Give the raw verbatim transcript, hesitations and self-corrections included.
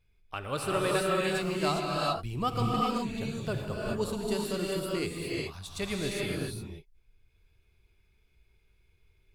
అనవసరమైన కవరేజ్ మీద బీమా కంపెనీలు ఎంత డబ్బు వసూలు చేస్తారో చూస్తే ఆశ్చర్యం వేస్తుంది.